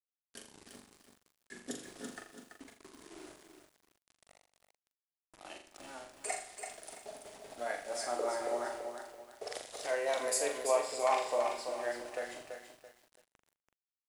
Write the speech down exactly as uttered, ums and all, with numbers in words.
Right, that's not going anywhere. I already have my safety lock is off, so I'm here in protection.